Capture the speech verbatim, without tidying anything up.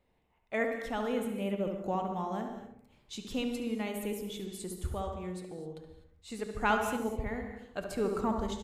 Erica Kelly is a native of Guatemala. She came to the United States when she was just twelve years old. She's a proud single parent of two accomplished